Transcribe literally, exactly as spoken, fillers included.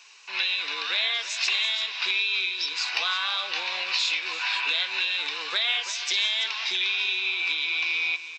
Rest in peace, why won't you let me rest in peace?